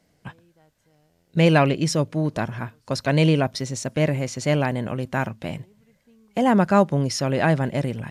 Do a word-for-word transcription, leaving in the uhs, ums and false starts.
Meillä oli iso puutarha, koska nelilapsisessa perheessä sellainen oli tarpeen. Elämä kaupungissa oli aivan erilaista.